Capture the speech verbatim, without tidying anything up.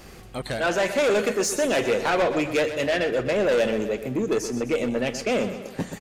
Okay. And I was like, hey, look at this thing I did. How about we get an enemy, a melee enemy that can do this in the in the next game?